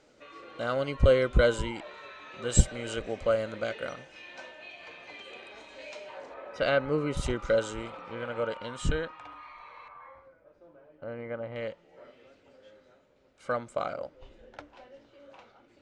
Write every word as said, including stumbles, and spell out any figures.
Now when you play your Prezi, this music will play in the background. To add movies to your Prezi, you're going to go to Insert, and you're going to hit From File.